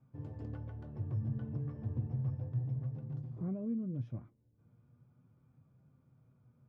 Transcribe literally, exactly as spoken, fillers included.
عناوين النشرة.